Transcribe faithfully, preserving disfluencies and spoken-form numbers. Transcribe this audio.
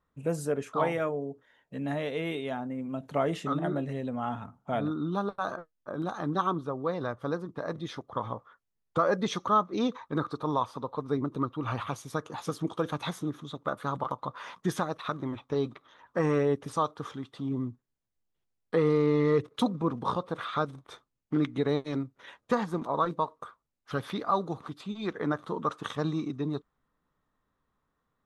تبذر شوية، اه. وإن هي إيه يعني ما تراعيش النعمة اللي هي اللي معاها فعلا. لا لا لا، النعم زوالة، فلازم تأدي شكرها. تأدي شكرها بإيه؟ إنك تطلع صدقات زي ما أنت ما تقول، هيحسسك إحساس مختلف، هتحس إن فلوسك بقى فيها بركة. تساعد حد محتاج، آه تساعد طفل يتيم، آه تجبر بخاطر حد من الجيران، تعزم قرايبك. ففي أوجه كتير إنك تقدر تخلي الدنيا